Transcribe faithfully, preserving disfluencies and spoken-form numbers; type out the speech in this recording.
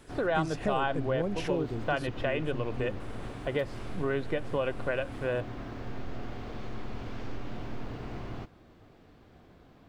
Around the time where football was starting to change a little bit, I guess Roos gets a lot of credit for